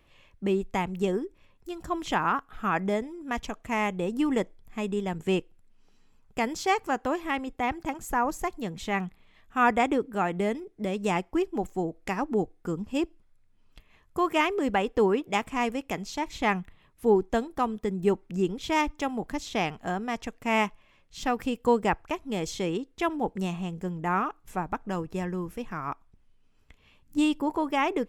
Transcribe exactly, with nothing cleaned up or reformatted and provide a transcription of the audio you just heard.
bị tạm giữ, nhưng không rõ họ đến Majorca để du lịch hay đi làm việc. Cảnh sát vào tối hai mươi tám tháng sáu xác nhận rằng họ đã được gọi đến để giải quyết một vụ cáo buộc cưỡng hiếp. Cô gái mười bảy tuổi đã khai với cảnh sát rằng vụ tấn công tình dục diễn ra trong một khách sạn ở Majorca sau khi cô gặp các nghệ sĩ trong một nhà hàng gần đó và bắt đầu giao lưu với họ. Dì của cô gái được